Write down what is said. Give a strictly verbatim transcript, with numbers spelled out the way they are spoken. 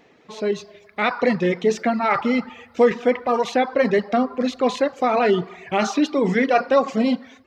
Vocês aprender, que esse canal aqui foi feito para você aprender. Então, por isso que eu sempre falo aí, assista o vídeo até o fim,